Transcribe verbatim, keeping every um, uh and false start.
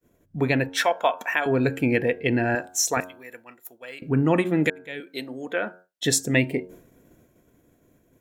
we're going to chop up how we're looking at it in a slightly weird and wonderful way. We're not even going to go in order, just to make it